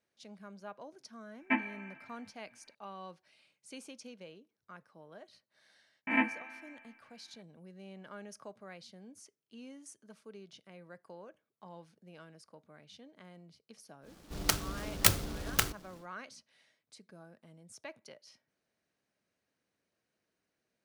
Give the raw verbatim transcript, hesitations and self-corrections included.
Comes up all the time in the context of C C T V, I call it. There is often a question within owners' corporations, is the footage a record of the owners' corporation? And if so, I, as an owner, have a right to go and inspect it.